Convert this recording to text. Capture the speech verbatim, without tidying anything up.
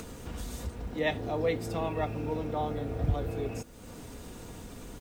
Yeah, a week's time we're up in Wollongong, and, and hopefully it's